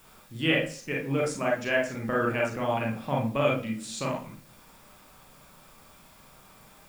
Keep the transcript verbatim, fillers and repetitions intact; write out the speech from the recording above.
Yes, it looks like Jackson Bird has gone and humbugged you some.